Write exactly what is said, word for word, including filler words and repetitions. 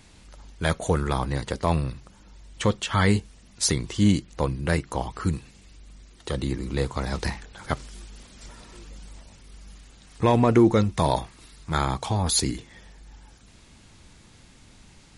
และคนเราเนี่ยจะต้องชดใช้สิ่งที่ตนได้ก่อขึ้นจะดีหรือเลวก็แล้วแต่นะครับเรามาดูกันต่อมาข้อสี่